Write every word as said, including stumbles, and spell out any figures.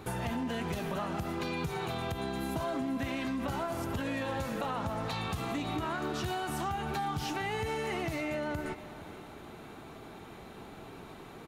Ende gebracht. Von dem, was früher war, wiegt manches heute noch schwer.